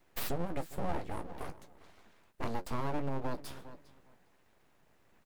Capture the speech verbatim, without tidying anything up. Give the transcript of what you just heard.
får du få jobbet? Eller tar du något